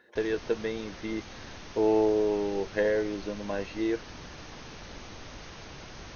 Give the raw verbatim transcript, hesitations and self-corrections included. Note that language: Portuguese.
Gostaria também de ver o Harry usando magia.